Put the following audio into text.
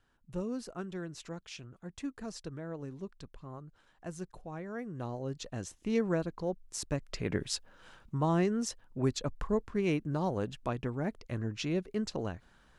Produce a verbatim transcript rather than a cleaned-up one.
Those under instruction are too customarily looked upon as acquiring knowledge as theoretical spectators, minds which appropriate knowledge by direct energy of intellect.